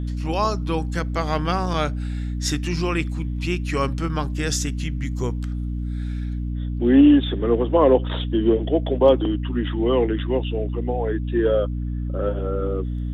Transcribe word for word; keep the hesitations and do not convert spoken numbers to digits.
Toi, donc apparemment, euh, c'est toujours les coups de pied qui ont un peu manqué à cette équipe du C O P. Oui, c'est malheureusement. Alors, il y a eu un gros combat de tous les joueurs. Les joueurs ont vraiment été... Euh, euh,